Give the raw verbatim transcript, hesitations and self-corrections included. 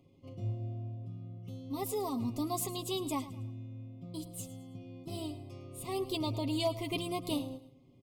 まずは元の隅神社。いち、に、さん基の鳥居をくぐり抜け、